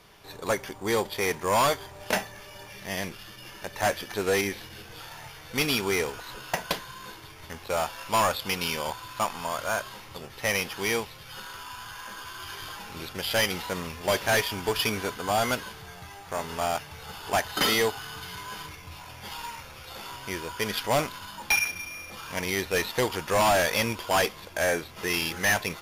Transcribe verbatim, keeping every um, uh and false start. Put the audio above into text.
electric wheelchair drive and attach it to these mini wheels. It's a Morris Mini or something like that, little ten inch wheels. I'm just machining some location bushings at the moment from uh, black steel. Here's a finished one. I'm going to use these filter dryer end plates as the mounting